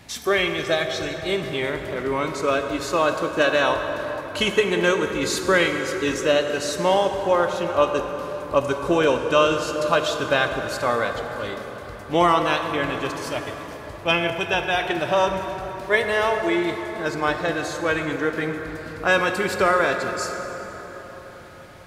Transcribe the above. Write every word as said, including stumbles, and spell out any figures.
Spring is actually in here, everyone, so I, you saw I took that out. Key thing to note with these springs is that the small portion of the, of the coil does touch the back of the star ratchet plate. More on that here in just a second. But I'm going to put that back in the hub. Right now, we, as my head is sweating and dripping, I have my two star ratchets.